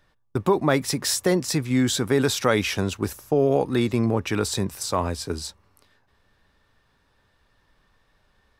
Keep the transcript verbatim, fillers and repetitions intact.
The book makes extensive use of illustrations with four leading modular synthesizers.